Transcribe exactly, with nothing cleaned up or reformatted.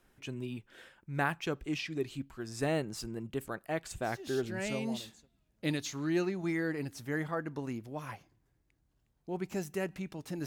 and the matchup issue that he presents, and then different X factors and so on. And, so and it's really weird, and it's very hard to believe. Why? Well, because dead people tend to